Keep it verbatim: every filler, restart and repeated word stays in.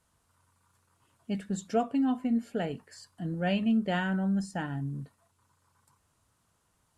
It was dropping off in flakes and raining down on the sand.